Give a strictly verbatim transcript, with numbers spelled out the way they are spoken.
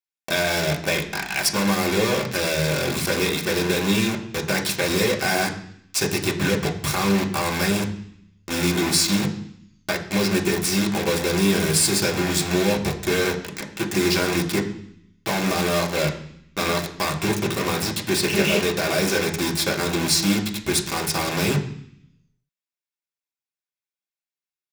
euh, ben, à, à ce moment-là, euh, il, fallait, il fallait donner le temps qu'il fallait à cette équipe-là pour prendre en main les dossiers. Fait que moi, je m'étais dit, on va se donner un six à douze mois pour que tous les gens de l'équipe tombent dans leur, euh, dans leur pantoufle, autrement dit, qu'ils puissent être capables d'être à l'aise avec les différents dossiers et qu'ils puissent prendre ça en main.